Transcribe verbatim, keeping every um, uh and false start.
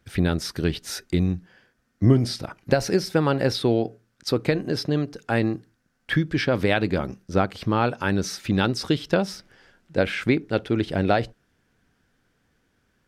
Finanzgerichts in Münster. Das ist, wenn man es so zur Kenntnis nimmt, ein typischer Werdegang, sag ich mal, eines Finanzrichters. Da schwebt natürlich ein leicht